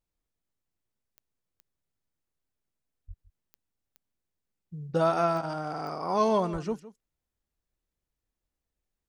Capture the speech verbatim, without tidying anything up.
ده اه انا شفت.